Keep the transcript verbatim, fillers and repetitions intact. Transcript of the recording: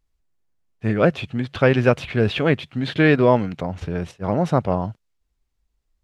Et ouais, tu te mus- travailles les articulations et tu te muscles les doigts en même temps. C'est c'est vraiment sympa, hein.